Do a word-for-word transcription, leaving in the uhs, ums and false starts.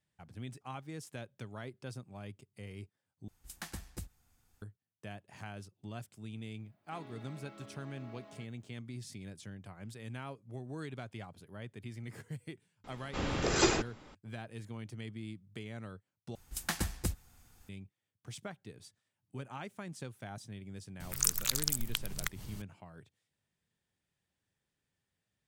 happens. I mean, it's obvious that the right doesn't like a that has left-leaning algorithms that determine what can and can't be seen at certain times. And now we're worried about the opposite, right? That he's going to create a right-wing that is going to maybe ban or block perspectives. What I find so fascinating in this analysis, that everything you just said about the human heart,